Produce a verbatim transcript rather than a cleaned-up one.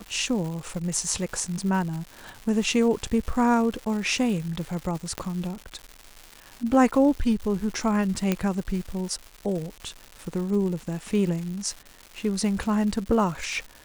not sure from Missus Slickson's manner whether she ought to be proud or ashamed of her brother's conduct, and like all people who try and take other people's ought for the rule of their feelings, she was inclined to blush